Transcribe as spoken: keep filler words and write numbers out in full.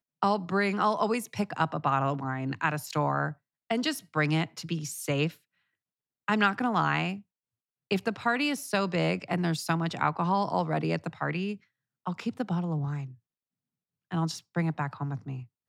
I'll bring, I'll always pick up a bottle of wine at a store and just bring it to be safe. I'm not going to lie. If the party is so big and there's so much alcohol already at the party, I'll keep the bottle of wine and I'll just bring it back home with me.